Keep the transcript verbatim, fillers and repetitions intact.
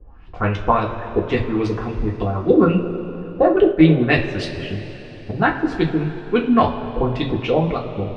transpired that Geoffrey was accompanied by a woman, there would have been less suspicion, and that suspicion would not have pointed to John Blackmore.